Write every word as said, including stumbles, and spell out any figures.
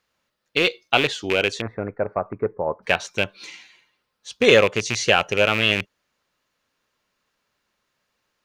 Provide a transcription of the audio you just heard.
e alle sue recensioni carfatiche podcast. Spero che ci siate veramente